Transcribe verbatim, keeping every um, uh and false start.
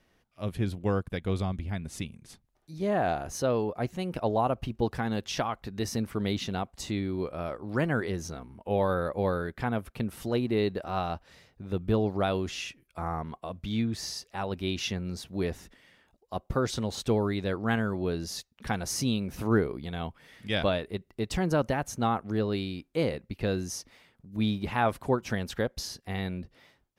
of his work that goes on behind the scenes. Yeah, so I think a lot of people kind of chalked this information up to uh, Rennerism, or or kind of conflated uh, the Bill Rauch um, abuse allegations with a personal story that Renner was kind of seeing through, you know? Yeah. But it, it turns out that's not really it, because we have court transcripts, and